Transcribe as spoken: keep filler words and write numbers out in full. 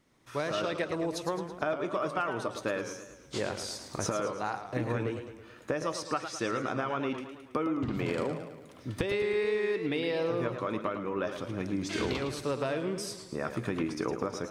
Where should I get the water from? Uh, we've got those barrels upstairs. Yes, I so, forgot that already. There's our splash serum, and now I need bone meal. Bone meal. I don't think I've got any bone meal left. I think I used it all. Meals for the bones? Yeah, I think I used it all, but that's okay.